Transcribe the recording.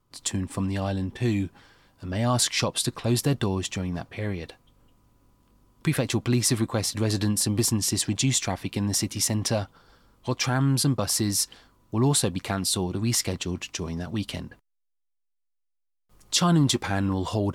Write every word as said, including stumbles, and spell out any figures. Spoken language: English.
to and from the island too, and may ask shops to close their doors during that period. Prefectural police have requested residents and businesses reduce traffic in the city centre, while trams and buses will also be cancelled or rescheduled during that weekend. China and Japan will hold